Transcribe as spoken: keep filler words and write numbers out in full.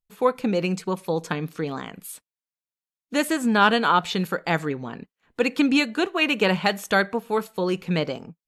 before committing to a full-time freelance. This is not an option for everyone, but it can be a good way to get a head start before fully committing.